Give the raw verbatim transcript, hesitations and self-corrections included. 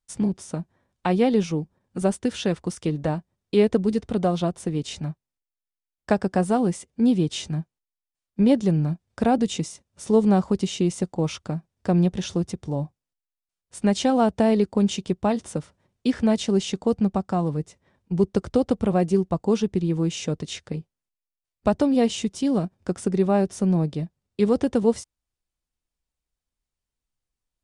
снутся, а я лежу, застывшая в куске льда, и это будет продолжаться вечно. Как оказалось, не вечно. Медленно, крадучись, словно охотящаяся кошка, ко мне пришло тепло. Сначала оттаяли кончики пальцев, их начало щекотно покалывать, будто кто-то проводил по коже перьевой щеточкой. Потом я ощутила, как согреваются ноги, и вот это вовсе